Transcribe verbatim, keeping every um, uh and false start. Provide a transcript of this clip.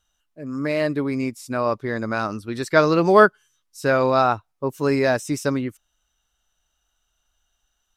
And man, do we need snow up here in the mountains. We just got a little more. So uh, hopefully uh, see some of you.